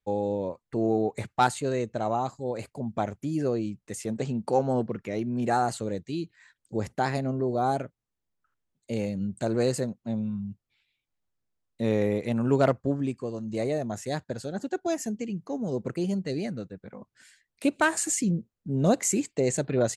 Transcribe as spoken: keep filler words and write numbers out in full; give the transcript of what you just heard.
o tu espacio de trabajo es compartido y te sientes incómodo porque hay miradas sobre ti, o estás en un lugar, eh, tal vez en, en, eh, en un lugar público donde haya demasiadas personas, tú te puedes sentir incómodo porque hay gente viéndote, pero ¿qué pasa si no existe esa privacidad?